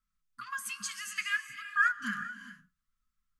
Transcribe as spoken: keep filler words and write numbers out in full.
Como assim te desligaram do nada?